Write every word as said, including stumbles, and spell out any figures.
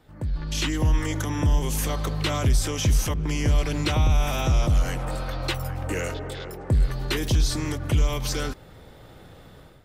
She want me come over, fuck her body, so she fuck me all the night. Yeah, bitches in the clubs.